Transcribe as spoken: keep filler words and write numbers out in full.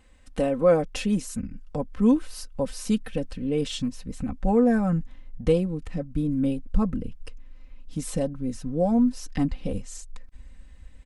there were treason or proofs of secret relations with Napoleon, they would have been made public, he said with warmth and haste.